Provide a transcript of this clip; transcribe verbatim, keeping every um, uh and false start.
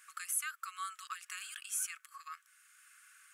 В гостях команду «Альтаир» из Серпухова.